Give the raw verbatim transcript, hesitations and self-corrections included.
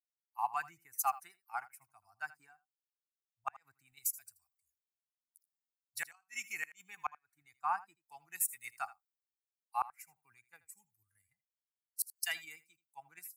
आबादी के हिसाब से आरक्षण का वादा किया। मायावती ने इसका जवाब दिया। जगाधरी की रैली में मायावती ने कहा कि कांग्रेस के नेता आरक्षण को लेकर झूठ बोल रहे हैं। सच्चाई है कि कांग्रेस